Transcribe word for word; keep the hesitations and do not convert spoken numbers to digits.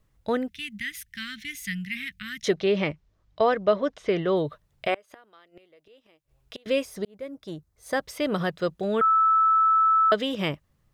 उनके दस काव्य संग्रह आ चुके हैं, और बहुत से लोग, ऐसा मानने लगे हैं, कि वे स्वीडन की, सबसे महत्वपूर्ण कवि हैं।